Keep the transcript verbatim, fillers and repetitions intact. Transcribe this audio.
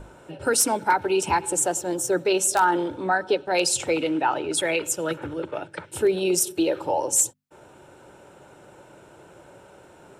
Personal property tax assessments are based on market price trade-in values, right? So like the Blue Book for used vehicles.